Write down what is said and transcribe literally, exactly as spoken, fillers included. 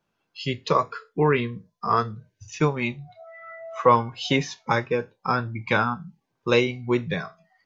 He took Urim and Thummim from his pocket and began playing with them.